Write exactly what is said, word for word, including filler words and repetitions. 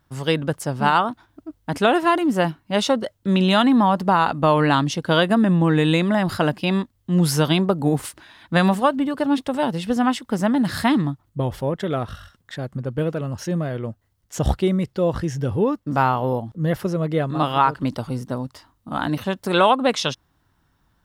וריד בצוואר, את לא לבד עם זה. יש עוד מיליון אמהות בעולם, שכרגע ממוללים להם חלקים מוזרים בגוף, והן עוברות בדיוק את מה שאת עוברת. יש בזה משהו כזה מנחם. בהופעות שלך, כשאת מדברת על הנושאים האלו, צוחקים מתוך הזדהות? ברור. מאיפה זה מגיע? רק מתוך הזדהות. אני חושבת, לא רק בהקשר